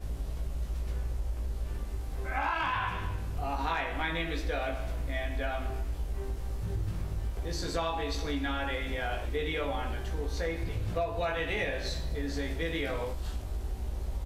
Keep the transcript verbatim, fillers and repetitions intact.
Uh, hi, my name is Doug, and um, this is obviously not a uh, video on the tool safety, but what it is, is a video